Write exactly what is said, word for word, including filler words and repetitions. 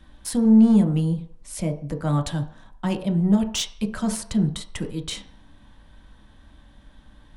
"So near me," said the garter, "I am not accustomed to it."